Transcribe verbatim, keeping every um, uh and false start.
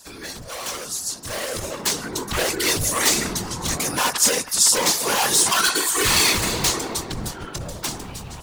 Take the soul, I just wanna be free.